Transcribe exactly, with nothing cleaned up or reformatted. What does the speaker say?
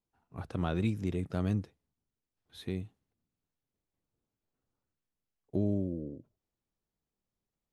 o hasta Madrid directamente. Sí. Uh,